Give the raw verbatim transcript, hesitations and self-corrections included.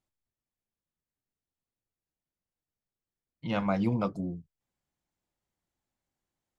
อย่ามายุ่งกับกู